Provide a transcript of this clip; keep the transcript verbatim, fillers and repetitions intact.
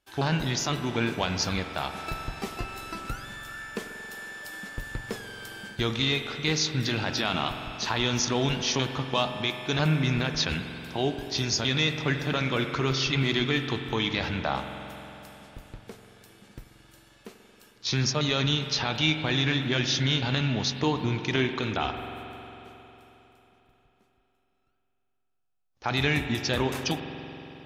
포한 일상룩을 완성했다. 여기에 크게 손질하지 않아 자연스러운 쇼컷과 매끈한 민낯은 더욱 진서연의 털털한 걸크러쉬 매력을 돋보이게 한다. 진서연이 자기 관리를 열심히 하는 모습도 눈길을 끈다. 다리를 일자로 쭉